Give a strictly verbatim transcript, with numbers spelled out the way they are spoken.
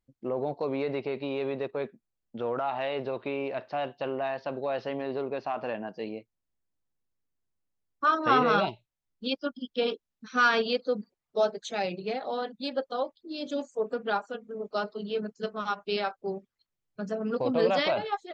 लोगों को भी ये दिखे कि ये भी देखो एक जोड़ा है जो कि अच्छा चल रहा है, सबको ऐसे ही मिलजुल के साथ रहना चाहिए। हाँ हाँ सही हाँ, रहेगा। ये तो ठीक है। हाँ, ये तो बहुत अच्छा आइडिया है। और ये बताओ कि ये जो फोटोग्राफर भी होगा तो ये मतलब वहां पे आपको, मतलब हम लोग को मिल जाएगा फोटोग्राफर, या फिर